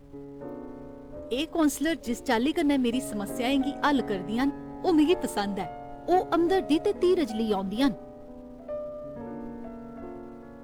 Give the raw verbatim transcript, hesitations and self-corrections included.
एह् कौंसलर जिस चाल्ली कन्नै मेरी समस्याएं गी हल करदियां न, ओह् मिगी पसंद ऐ। ओह् हमदर्दी ते धीरज लेई औंदियां न।